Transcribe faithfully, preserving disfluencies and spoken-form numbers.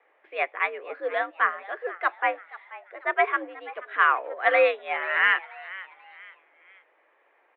เสียใจอยู่ก็คือเรื่องป่าก็คือกลับไปก็จะไปทำดีๆกับเขาอะไรอย่างเงี้ย